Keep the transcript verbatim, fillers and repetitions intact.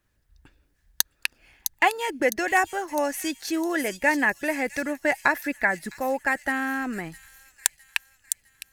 Enye gbedoɖaƒexɔ si tsiwo le Ghana kple ɣetoɖoƒe Afrika dukɔwo katã me.